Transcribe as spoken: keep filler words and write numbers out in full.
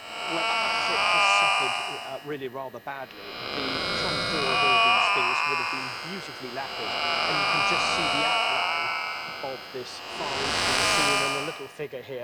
Well, actually, it has suffered uh, really rather badly. The front door of all these things would have been beautifully lacquered, and you can just see the outline of this fine scene and a little figure here.